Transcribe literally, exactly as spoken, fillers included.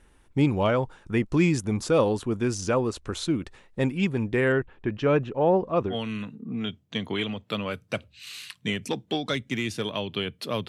Meanwhile, they pleased themselves with this zealous pursuit, and even dared to judge all others. On nyt niin kuin ilmoittanut, että niitä loppuu kaikki dieselautojen